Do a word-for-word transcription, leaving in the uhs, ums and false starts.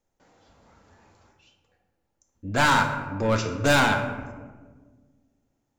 Да, Боже, да!